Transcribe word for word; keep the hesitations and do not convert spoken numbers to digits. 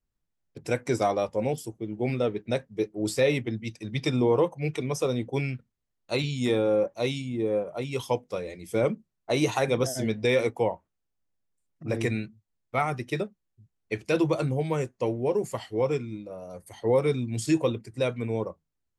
بتركز على تناسق الجمله بتنك ب... وسايب البيت البيت اللي وراك ممكن مثلا يكون اي اي اي خبطه، يعني فاهم، اي حاجه بس ايوه مديه ايقاع. ايوه لكن بعد كده ابتدوا بقى ان هم يتطوروا في حوار ال... في حوار الموسيقى اللي بتتلعب من ورا.